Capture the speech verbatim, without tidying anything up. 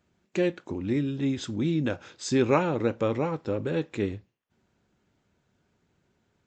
Quet colillis vina sera reparata mece.